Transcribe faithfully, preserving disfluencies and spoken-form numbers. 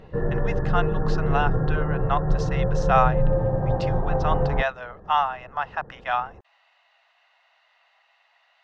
and with kind looks and laughter, and not to say beside, we two went on together, I and my happy guide.